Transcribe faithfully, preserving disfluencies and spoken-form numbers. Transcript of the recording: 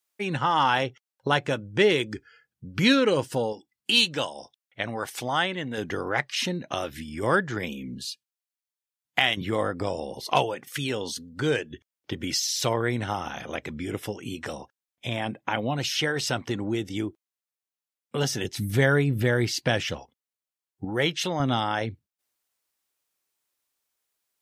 high like a big, beautiful eagle, and we're flying in the direction of your dreams and your goals. Oh, it feels good to be soaring high like a beautiful eagle. And I want to share something with you. Listen, it's very, very special. Rachel and I